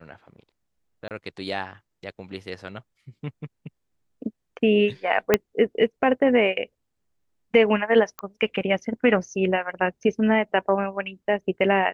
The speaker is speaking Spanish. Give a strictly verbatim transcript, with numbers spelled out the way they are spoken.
una familia. Claro que tú ya, ya cumpliste eso, ¿no? Sí, ya, pues es, es parte de, de una de las cosas que quería hacer, pero sí, la verdad, sí es una etapa muy bonita, sí te la,